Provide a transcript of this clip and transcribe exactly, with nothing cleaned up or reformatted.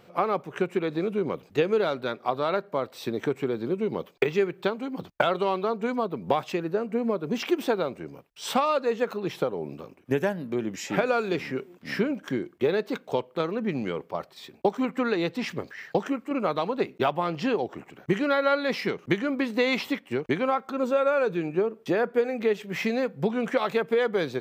ANAP'ı kötülediğini duymadım. Demirel'den Adalet Partisi'ni kötülediğini duymadım. Ecevit'ten duymadım. Erdoğan'dan duymadım. Bahçeli'den duymadım. Hiç kimseden duymadım. Sadece Kılıçdaroğlu'ndan duydum. Neden böyle bir şey? Helalleşiyor. Çünkü genetik kodlarını bilmiyor partisinin. O kültürle yetişmemiş. O kültürün adamı değil. Yabancı o kültüre. Bir gün helalleşiyor. Bir gün biz değiştik diyor. Bir gün hakkınızı helal edin diyor. C H P'nin geçmişini bugünkü A K P'ye benzetiyor.